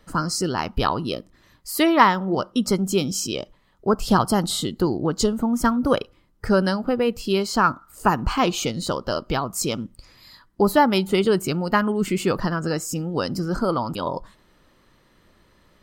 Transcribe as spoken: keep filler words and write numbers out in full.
方式来表演。虽然我一针见血，我挑战尺度，我针锋相对，可能会被贴上反派选手的标签。我虽然没追这个节目，但陆陆续续有看到这个新闻，就是贺龙有